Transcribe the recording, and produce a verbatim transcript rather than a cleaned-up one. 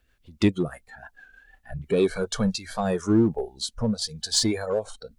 He did like her, and gave her twenty-five roubles, promising to see her often.